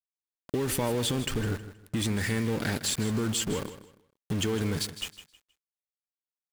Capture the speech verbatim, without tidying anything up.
Or follow us on Twitter using the handle at snowbirdswo. Enjoy the message.